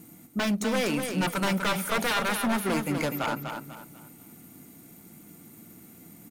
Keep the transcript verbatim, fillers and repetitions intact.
Mae'n dweud na fyddai'n gorfod aros am y flwyddyn gyfan.